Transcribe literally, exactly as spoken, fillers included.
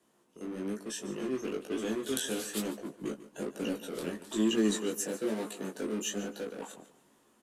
Il mio amico Signori ve lo presento, Serafino Cubbia, è operatore, gira disgraziato la macchinetta da uccidere telefono.